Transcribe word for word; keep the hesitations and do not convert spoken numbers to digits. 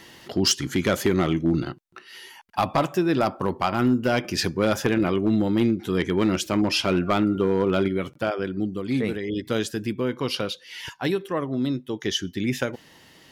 justificación alguna. Aparte de la propaganda que se puede hacer en algún momento de que, bueno, estamos salvando la libertad del mundo libre sí. y todo este tipo de cosas, hay otro argumento que se utiliza